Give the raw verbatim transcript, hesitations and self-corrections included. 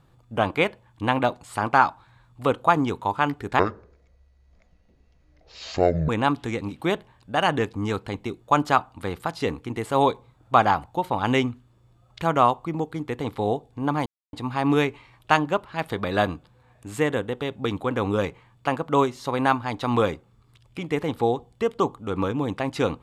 đoàn kết, năng động, sáng tạo, vượt qua nhiều khó khăn thử thách. Sau mười năm thực hiện nghị quyết đã đạt được nhiều thành tựu quan trọng về phát triển kinh tế xã hội, bảo đảm quốc phòng an ninh. Theo đó, quy mô kinh tế thành phố năm hai nghìn không trăm hai mươi tăng gấp hai phẩy bảy lần, giê đê pê bình quân đầu người tăng gấp đôi so với năm hai nghìn không trăm mười. Kinh tế thành phố tiếp tục đổi mới mô hình tăng trưởng